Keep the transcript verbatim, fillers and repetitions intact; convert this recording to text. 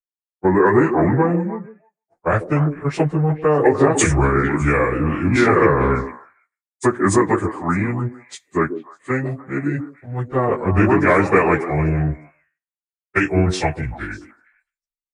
Are they, are they owned by anyone? Grafton or something like that? Oh, that's right. Yeah, it, it was yeah. Like, it's like, is that like a Korean like thing, maybe? Something like that? Are they the guys that like own, they own something big?